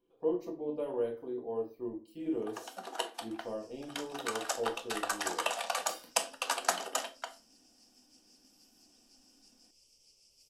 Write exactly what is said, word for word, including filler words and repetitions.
approachable directly or through Kiras, which are angels or culture heroes.